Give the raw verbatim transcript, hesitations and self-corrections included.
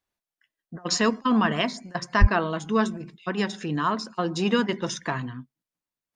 Del seu palmarès destaquen les dues victòries finals al Giro de Toscana.